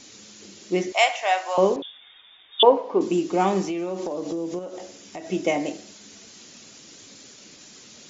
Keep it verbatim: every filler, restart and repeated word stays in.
With air travel, both could be ground zero for a global epidemic.